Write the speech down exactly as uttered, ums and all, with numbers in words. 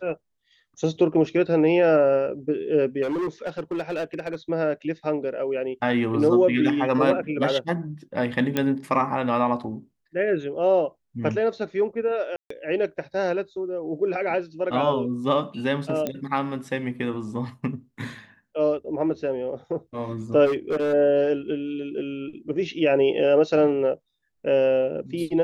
المسلسل التركي مشكلتها ان هي ب- بيعملوا في اخر كل حلقه كده حاجه اسمها كليف هانجر، او يعني ايوه ان بالظبط هو كده، حاجه ما بيشوقك اللي بعدها. مشهد هيخليك لازم تتفرج على اللي بعدها على طول. لازم اه. مم. فتلاقي نفسك في يوم كده عينك تحتها هالات سوداء وكل حاجه عايز تتفرج اه على. بالظبط زي اه مسلسلات محمد سامي كده بالظبط. اه محمد سامي اه. اه بالظبط. طيب آه ال ال ال مفيش يعني آه مثلا آه في بص.